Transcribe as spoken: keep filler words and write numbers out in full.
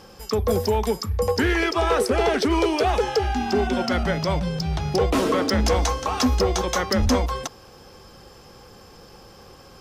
tô com fogo. Viva São João! Fogo no pepecão, fogo no pepecão, fogo no pepecão.